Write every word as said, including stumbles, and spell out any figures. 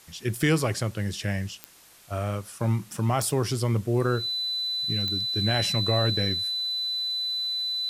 It feels like something has changed. Uh, from from my sources on the border, you know, the, the National Guard, they've